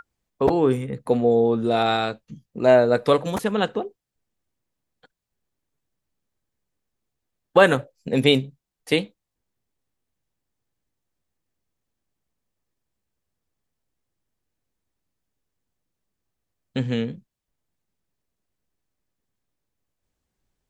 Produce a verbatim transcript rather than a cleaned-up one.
Uy, como la, la, la actual, ¿cómo se llama la actual? Bueno, en fin, ¿sí? Ujú.